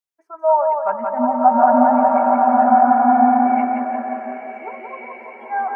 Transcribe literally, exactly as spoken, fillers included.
その、やっぱね、専門家のあんまり